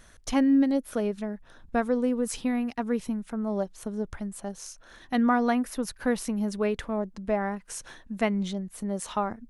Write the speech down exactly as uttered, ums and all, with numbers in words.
Ten minutes later, Beverly was hearing everything from the lips of the princess, and Marlanx was cursing his way toward the barracks, vengeance in his heart.